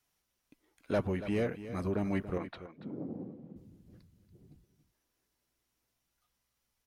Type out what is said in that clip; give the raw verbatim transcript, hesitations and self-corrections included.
La Bouvier madura muy pronto.